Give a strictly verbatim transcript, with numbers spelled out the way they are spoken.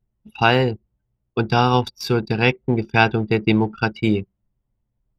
Fall und darauf zur direkten Gefährdung der Demokratie.